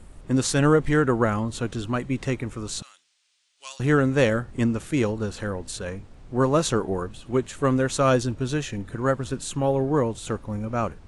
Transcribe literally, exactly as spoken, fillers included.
In the center appeared a round such as might be taken for the sun, while here and there, in the field, as heralds say, were lesser orbs, which from their size and position could represent smaller worlds circling about it.